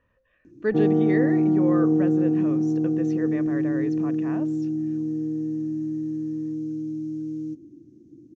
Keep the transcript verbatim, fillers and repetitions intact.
Bridget here, your resident host of this here Vampire Diaries podcast.